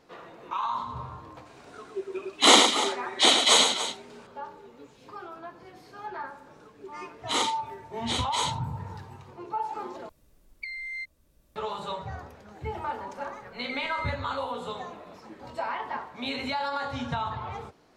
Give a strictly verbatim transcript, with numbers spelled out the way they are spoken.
Con una persona un po' un po' scontroso. Permalosa? Nemmeno permaloso. Bugiarda? Mi ridia la matita.